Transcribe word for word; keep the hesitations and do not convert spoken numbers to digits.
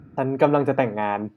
ฉันกำลังจะแต่งงาน